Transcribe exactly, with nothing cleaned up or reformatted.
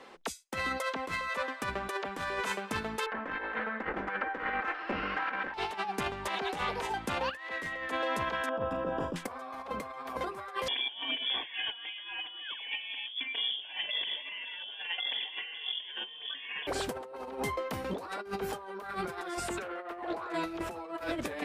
One for my master, one for the day.